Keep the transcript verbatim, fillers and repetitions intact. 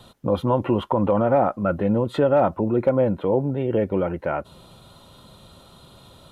Nos non plus condonara, ma denunciara publicamente omne irregularitate.